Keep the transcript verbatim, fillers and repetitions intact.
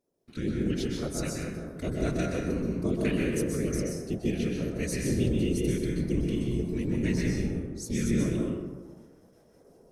Ты больше процента. Когда-то это был только Алиэкспресс. Теперь же в процессе действуют и другие крупные магазины. Связной.